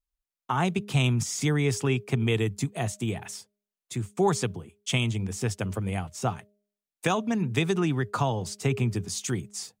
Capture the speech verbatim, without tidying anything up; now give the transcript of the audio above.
I became seriously committed to S D S, to forcibly changing the system from the outside. Feldman vividly recalls taking to the streets,